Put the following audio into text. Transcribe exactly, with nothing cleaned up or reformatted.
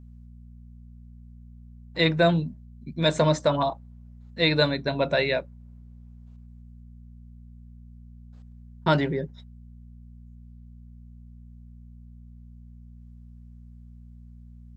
एकदम, मैं समझता हूँ हाँ। एकदम एकदम, बताइए आप। हाँ जी भैया।